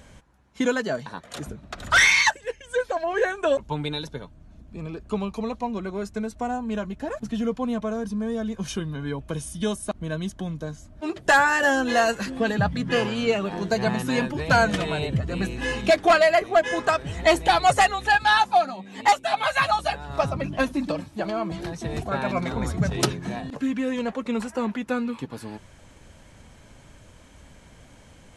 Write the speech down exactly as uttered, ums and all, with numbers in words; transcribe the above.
Giro la llave. Ajá. Listo. ¡Ah! Se está moviendo. Pon bien el espejo. ¿Cómo, ¿Cómo lo pongo? Luego, ¿este no es para mirar mi cara? Es que yo lo ponía para ver si me veía lindo. Uy, me veo preciosa. Mira mis puntas. Puntaron las... ¿Cuál es la pitería, güey? Puta, ya me estoy emputando, marica. Ya me... ¿Qué cuál era el hijo de puta? ¡Estamos en un semáforo! ¡Estamos en un semáforo! Pásame el extintor. Ya me mamé. Para agarrarme con ese hijo de puta. Baby, adivina por qué nos estaban pitando. ¿Qué pasó?